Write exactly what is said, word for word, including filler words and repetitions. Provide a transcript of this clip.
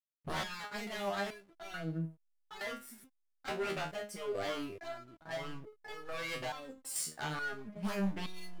Uh, I know, I, um, I, I worry about that too. I, um, I, I worry about, um, him being